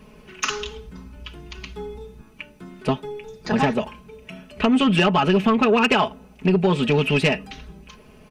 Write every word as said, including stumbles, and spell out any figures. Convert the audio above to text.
走，往下走。他们说只要把这个方块挖掉，那个 boss 就会出现。